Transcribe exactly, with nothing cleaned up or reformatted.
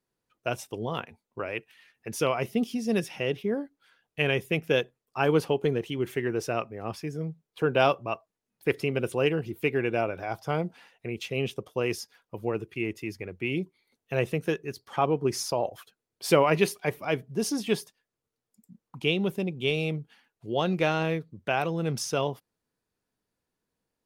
That's the line, right? And so I think he's in his head here. And I think that I was hoping that he would figure this out in the offseason. Turned out about fifteen minutes later, he figured it out at halftime, and he changed the place of where the P A T is going to be. And I think that it's probably solved. So I just, I, I, this is just game within a game, one guy battling himself.